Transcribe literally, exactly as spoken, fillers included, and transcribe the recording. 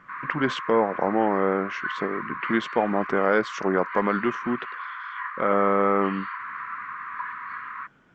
tous les sports, vraiment, euh, je, ça, de, tous les sports m'intéressent. Je regarde pas mal de foot. Euh,